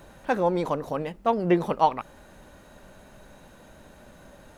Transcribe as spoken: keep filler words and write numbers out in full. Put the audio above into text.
ถ้าเกิดว่ามีขนขนเนี่ยต้องดึงขนออกหน่อย